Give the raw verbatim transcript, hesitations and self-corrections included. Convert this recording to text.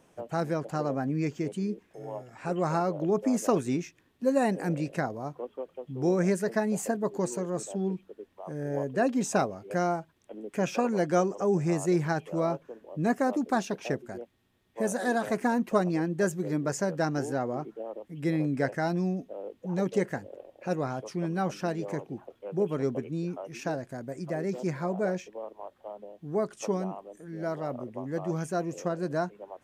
پاڤێڵ تاڵەبانی و یەکێتی هەروەها گڵۆپی سەوزیش لەلایەن ئەمریکاوە بۆ هێزەکانی سەر بە کۆسە ڕەسوول داگیرساوە کە کە شەڕ لەگەڵ ئەو هێزەی هاتووە نەکات و پاشە کشێ بکات. هێزە عێراقیەکان توانیان دەست بگرن بەسەر دامەزراوە گرنگەکان و نەوتیەکان، هەروەها چوونە ناو شاری کەرکووک بۆ بەڕێوەبردننی شارەکە بە ئیدارەیەکی هاوبەش وەک چۆن لە ڕابردوو لە دوو هەزار و چواردەدا